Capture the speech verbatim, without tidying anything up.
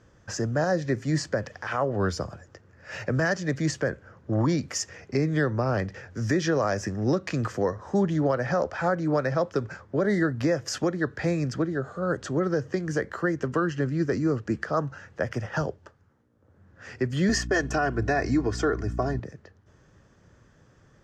Imagine if you spent hours on it. Imagine if you spent weeks in your mind visualizing, looking for who do you want to help? How do you want to help them? What are your gifts? What are your pains? What are your hurts? What are the things that create the version of you that you have become that can help? If you spend time in that, you will certainly find it.